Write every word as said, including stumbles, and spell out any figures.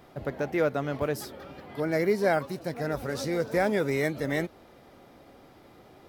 Expectativa también por eso. Con la grilla de artistas que han ofrecido este año, evidentemente